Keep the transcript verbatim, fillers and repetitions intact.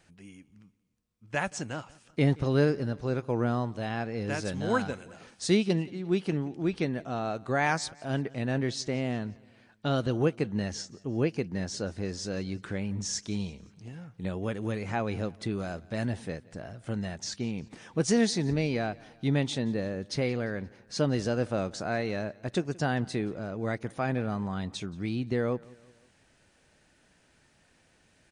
The that's enough. In politi- in the political realm, that is that's enough. more than enough. So you can we can we can uh, grasp un- and understand uh, the wickedness wickedness of his uh, Ukraine scheme. Yeah. You know what what how he hoped to uh, benefit uh, from that scheme. What's interesting to me, uh, you mentioned uh, Taylor and some of these other folks. I uh, I took the time to uh, where I could find it online to read their open.